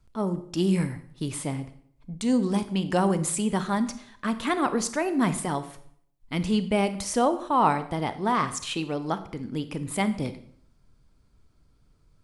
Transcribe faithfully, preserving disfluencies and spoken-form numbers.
"Oh dear," he said, "do let me go and see the hunt. I cannot restrain myself." And he begged so hard that at last she reluctantly consented.